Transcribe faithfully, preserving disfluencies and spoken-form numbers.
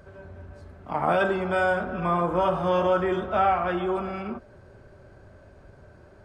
علم ما ظهر للأعين